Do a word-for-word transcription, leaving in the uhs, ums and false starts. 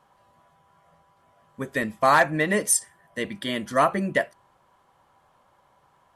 Within five minutes, they began dropping dead.